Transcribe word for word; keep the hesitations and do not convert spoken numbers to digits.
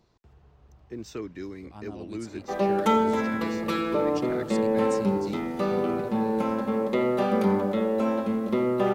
In so doing, it will lose its charitable status.